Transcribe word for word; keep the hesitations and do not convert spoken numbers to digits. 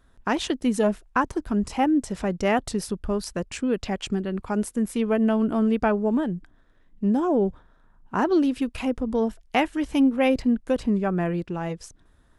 I should deserve utter contempt if I dared to suppose that true attachment and constancy were known only by women. No, I believe you capable of everything great and good in your married lives.